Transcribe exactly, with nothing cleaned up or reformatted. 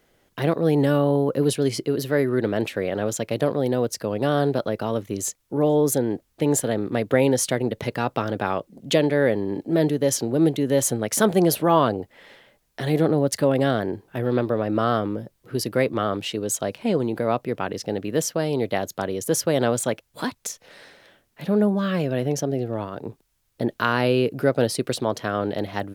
I don't really know. It was really it was very rudimentary, and I was like, "I don't really know what's going on," but, like, all of these roles and things that I'm my brain is starting to pick up on about gender and men do this and women do this, and, like, something is wrong, and I don't know what's going on. I remember my mom, who's a great mom, she was like, "Hey, when you grow up, your body's gonna be this way, and your dad's body is this way," and I was like, "What? I don't know why, but I think something's wrong." And I grew up in a super small town and had